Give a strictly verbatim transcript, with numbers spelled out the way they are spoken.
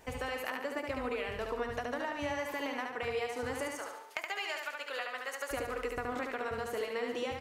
Esto es antes de que murieran, documentando la vida de Selena previa a su deceso. Este video es particularmente especial porque estamos recordando a Selena el día